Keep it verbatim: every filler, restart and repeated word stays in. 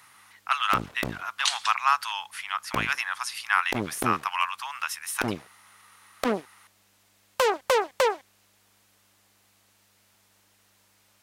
Allora, eh, abbiamo parlato fino a... siamo arrivati nella fase finale di questa tavola rotonda, siete stati...